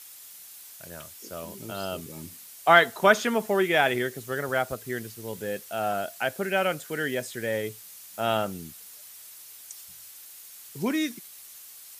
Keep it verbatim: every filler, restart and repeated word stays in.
I know. So, um, all right. Question before we get out of here, because we're going to wrap up here in just a little bit. Uh, I put it out on Twitter yesterday. Um, who do you,